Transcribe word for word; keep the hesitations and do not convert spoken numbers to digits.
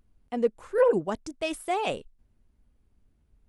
And the crew, what did they say?